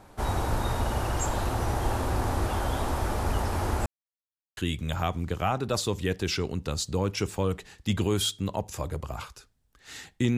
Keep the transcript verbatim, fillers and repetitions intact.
Kriegen haben gerade das sowjetische und das deutsche Volk die größten Opfer gebracht. In